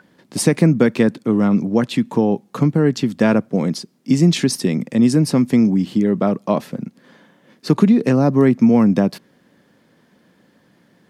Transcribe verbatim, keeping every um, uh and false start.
The second bucket around what you call comparative data points is interesting and isn't something we hear about often. So could you elaborate more on that?